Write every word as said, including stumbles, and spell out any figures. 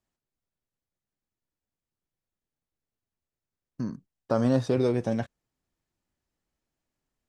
Mm. También es cierto que están las...